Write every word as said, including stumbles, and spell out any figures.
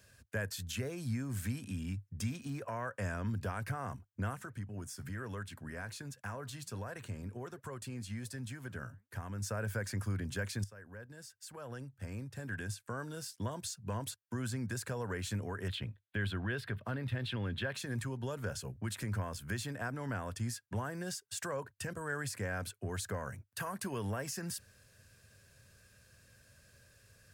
That's J U V E D E R M dot com. Not for people with severe allergic reactions, allergies to lidocaine, or the proteins used in Juvederm. Common side effects include injection site redness, swelling, pain, tenderness, firmness, lumps, bumps, bruising, discoloration, or itching. There's a risk of unintentional injection into a blood vessel, which can cause vision abnormalities, blindness, stroke, temporary scabs, or scarring. Talk to a licensed